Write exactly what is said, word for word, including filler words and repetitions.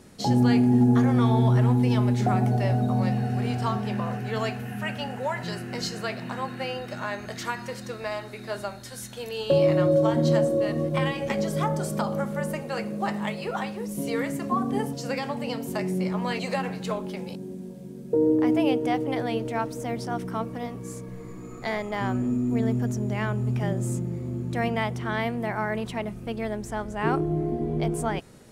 She's like, I don't know, I don't think I'm attractive. I'm like, what are you talking about? You're like freaking gorgeous. And she's like, I don't think I'm attractive to men because I'm too skinny and I'm flat-chested. And I, I just had to stop her for a second and be like, what, are you, are you serious about this? She's like, I don't think I'm sexy. I'm like, you gotta be joking me. I think it definitely drops their self-confidence and um, really puts them down, because during that time, they're already trying to figure themselves out. It's like,